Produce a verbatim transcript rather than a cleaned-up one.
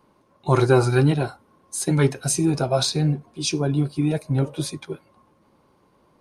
Horretaz gainera, zenbait azido eta baseen pisu baliokideak neurtu zituen.